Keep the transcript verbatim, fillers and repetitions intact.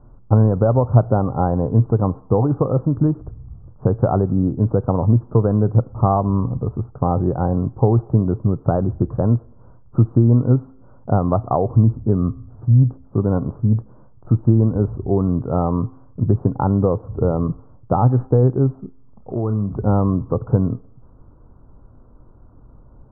Annalena Baerbock hat dann eine Instagram-Story veröffentlicht. Vielleicht für alle, die Instagram noch nicht verwendet haben, das ist quasi ein Posting, das nur zeitlich begrenzt zu sehen ist, ähm, was auch nicht im Feed, sogenannten Feed, zu sehen ist und ähm, ein bisschen anders ähm, dargestellt ist. Und ähm, dort können